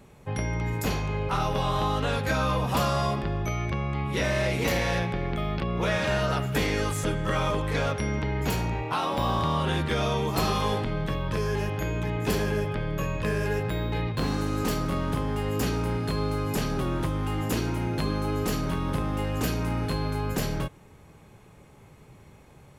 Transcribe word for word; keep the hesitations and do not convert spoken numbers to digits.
I wanna go home, yeah, yeah. Well, I feel so broke up. I wanna go home.